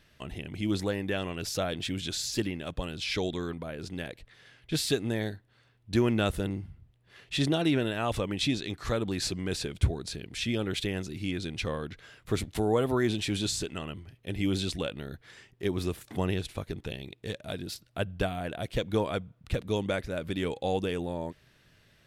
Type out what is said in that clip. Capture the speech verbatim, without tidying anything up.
on him. He was laying down on his side, and she was just sitting up on his shoulder and by his neck, just sitting there, doing nothing. She's not even an alpha. I mean, she's incredibly submissive towards him. She understands that he is in charge. For for whatever reason, she was just sitting on him, and he was just letting her. It was the funniest fucking thing. It, I just, I died. I kept going. I kept going back to that video all day long.